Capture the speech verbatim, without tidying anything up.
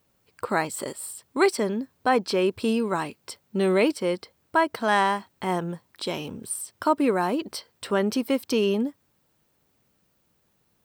Crisis. Written by J P Wright. Narrated by Claire M. James. Copyright twenty fifteen.